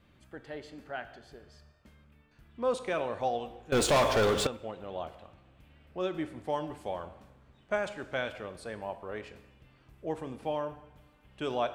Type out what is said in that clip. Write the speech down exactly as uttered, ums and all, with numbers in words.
transportation practices. Most cattle are hauled in a stock trailer at some point in their lifetime, whether it be from farm to farm, pasture to pasture on the same operation, or from the farm to a